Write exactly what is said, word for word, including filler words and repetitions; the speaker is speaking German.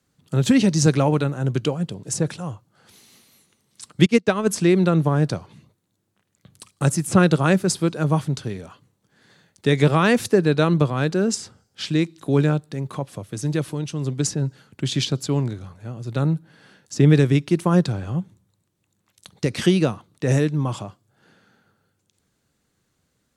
Und natürlich hat dieser Glaube dann eine Bedeutung, ist ja klar. Wie geht Davids Leben dann weiter? Als die Zeit reif ist, wird er Waffenträger. Der Gereifte, der dann bereit ist, schlägt Goliath den Kopf ab. Wir sind ja vorhin schon so ein bisschen durch die Station gegangen. Ja? Also dann sehen wir, der Weg geht weiter. Ja? Der Krieger, der Heldenmacher.